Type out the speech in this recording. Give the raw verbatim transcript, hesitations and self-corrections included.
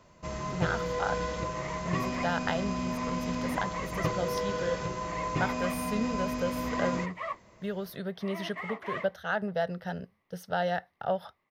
nachfragt und sich da einliest und sich das anschaut, ist das plausibel? Macht das Sinn, dass das ähm, Virus über chinesische Produkte übertragen werden kann? Das war ja auch